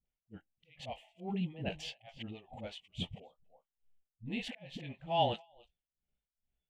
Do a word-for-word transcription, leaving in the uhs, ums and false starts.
It takes off forty minutes after the request for support. And these guys didn't call it